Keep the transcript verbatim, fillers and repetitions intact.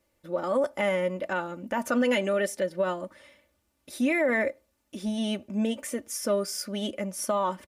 as well. And um, that's something I noticed as well. Here, he makes it so sweet and soft